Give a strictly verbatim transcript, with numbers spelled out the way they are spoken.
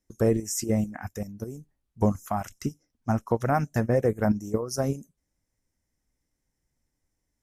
superi siajn atendojn, bonfarti, malkovrante vere grandiozajn